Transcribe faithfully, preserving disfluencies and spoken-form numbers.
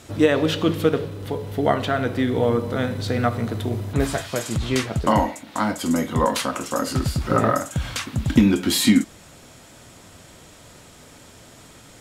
Yeah, which good for the for, for what I'm trying to do, or don't say nothing at all. And the sacrifices did you have to make? Oh, I had to make a lot of sacrifices uh, yeah. in the pursuit